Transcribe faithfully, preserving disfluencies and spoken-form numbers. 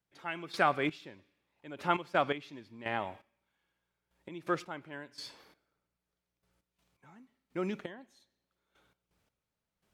time of salvation. And the time of salvation is now. Any first-time parents? None? No new parents?